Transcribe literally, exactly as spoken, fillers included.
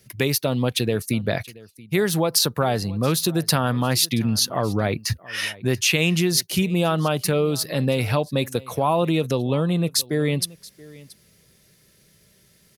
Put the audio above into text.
based on much of their feedback. Here's what's surprising. Most of the time, my students are right. The changes keep me on my toes, and they help make the quality of the learning experience